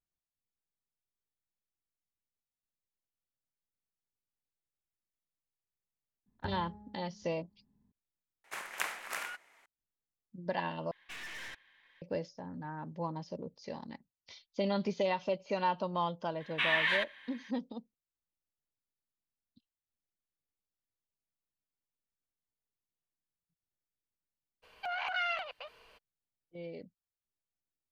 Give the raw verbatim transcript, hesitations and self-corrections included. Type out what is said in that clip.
Ah, eh sì, bravo. Questa è una buona soluzione. Se non ti sei affezionato molto alle tue cose. Sì.